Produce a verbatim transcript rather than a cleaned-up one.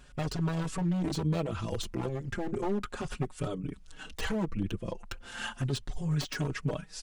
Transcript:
About a mile from me is a manor house belonging to an old Catholic family, terribly devout, and as poor as church mice.